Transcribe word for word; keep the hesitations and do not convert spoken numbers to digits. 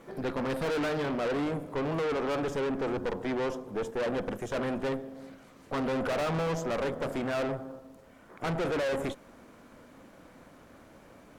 de comenzar el año en Madrid con uno de los grandes eventos deportivos de este año, precisamente cuando encaramos la recta final antes de la decisión